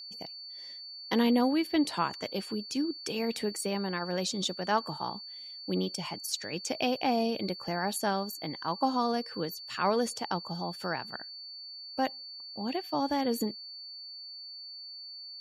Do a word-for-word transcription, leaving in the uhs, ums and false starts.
And I know we've been taught that if we do dare to examine our relationship with alcohol, we need to head straight to A A and declare ourselves an alcoholic who is powerless to alcohol forever. But what if all that isn't